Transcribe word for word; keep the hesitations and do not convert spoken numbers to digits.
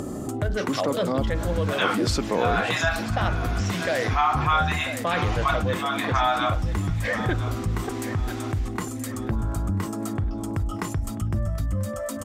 但是讨论五千过后呢，也是不大膝盖发炎的差不多一个星期。